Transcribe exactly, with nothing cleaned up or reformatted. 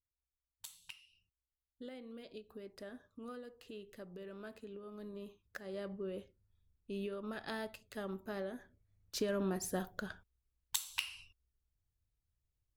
Lain me ikweta ngolo ki i kabedo ma kilwongo ni Kayabwe i yo ma a ki Kampala cito Masaka.